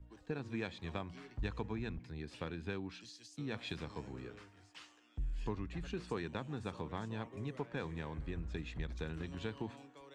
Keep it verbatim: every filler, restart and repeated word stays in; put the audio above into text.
Teraz wyjaśnię wam, jak obojętny jest faryzeusz i jak się zachowuje. Porzuciwszy swoje dawne zachowania, nie popełnia on więcej śmiertelnych grzechów,